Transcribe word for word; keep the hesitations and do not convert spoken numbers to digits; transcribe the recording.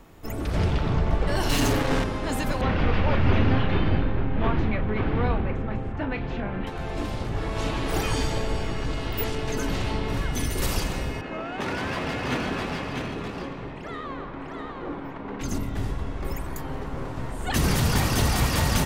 As if it weren't reported enough. Watching it regrow makes my stomach churn.